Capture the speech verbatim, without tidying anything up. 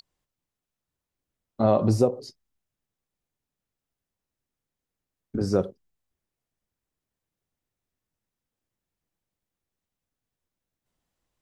اه بالظبط. بالظبط.